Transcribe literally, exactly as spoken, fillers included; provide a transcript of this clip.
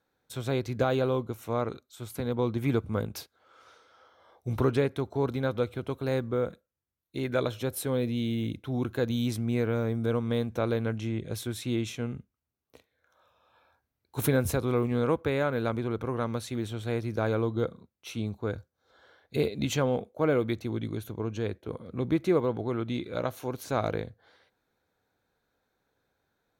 Society Dialogue for Sustainable Development, un progetto coordinato da Kyoto Club e dall'associazione di turca di Izmir Environmental Energy Association, cofinanziato dall'Unione Europea nell'ambito del programma Civil Society Dialogue cinque. E diciamo, qual è l'obiettivo di questo progetto? L'obiettivo è proprio quello di rafforzare